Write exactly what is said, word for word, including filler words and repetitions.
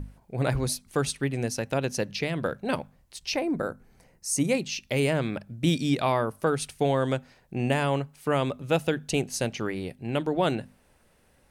When I was first reading this, I thought it said chamber. No, it's chamber. C H A M B E R, first form, noun from the thirteenth century. Number one,